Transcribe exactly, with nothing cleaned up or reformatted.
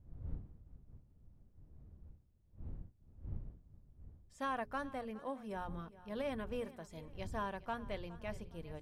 Saara Kantellin ohjaama ja Leena Virtasen ja Saara Kantellin käsikirjoittama